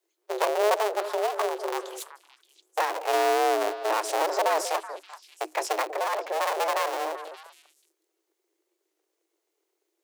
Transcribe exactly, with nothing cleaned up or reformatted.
Y a mí me compaginé con mucho más que eso. O sea, en la segunda secuencia, es casi tan claro que va a llegar a